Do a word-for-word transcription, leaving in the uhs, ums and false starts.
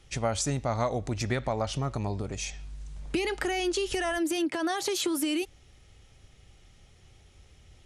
Чувашстен паға опучбе палашма кымылдырыш. Перім крайынче хирарымзен канашы шузери